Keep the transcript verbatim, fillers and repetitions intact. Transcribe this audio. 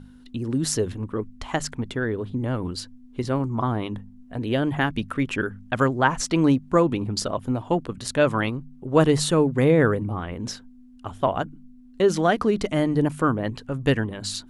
elusive and grotesque material he knows, his own mind, and the unhappy creature everlastingly probing himself in the hope of discovering what is so rare in minds, a thought, is likely to end in a ferment of bitterness.